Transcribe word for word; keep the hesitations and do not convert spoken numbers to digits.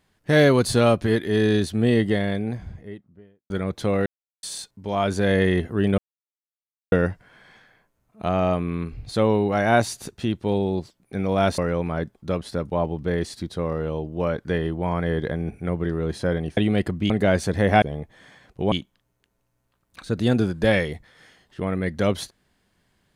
Hey, what's up? It is me again, eight bit, the notorious Blase Reno. Um, so I asked people in the last tutorial, my dubstep wobble bass tutorial, what they wanted, and nobody really said anything. How do you make a beat? One guy said, hey, how do you but what beat? So at the end of the day, if you want to make dubstep,